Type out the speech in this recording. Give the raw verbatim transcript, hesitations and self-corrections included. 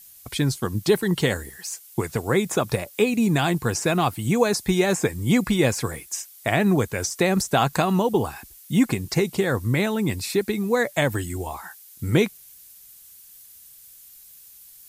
Options from different carriers, with rates up to eighty-nine percent off U S P S and U P S rates. And with the Stamps dot com mobile app, you can take care of mailing and shipping wherever you are. Make